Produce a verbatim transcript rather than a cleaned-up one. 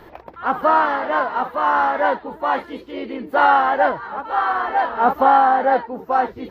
Afară, afară cu fașiștii din țară! Afară, afară cu fașiștii!